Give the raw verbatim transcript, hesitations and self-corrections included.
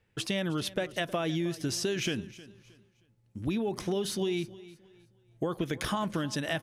understand and respect F I U's decision. We will closely work with the conference and F